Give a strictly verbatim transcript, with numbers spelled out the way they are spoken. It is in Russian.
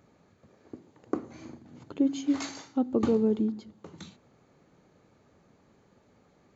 включи а поговорить